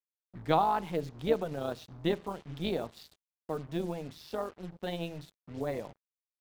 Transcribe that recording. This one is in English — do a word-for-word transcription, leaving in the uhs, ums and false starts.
God has given us different gifts for doing certain things well.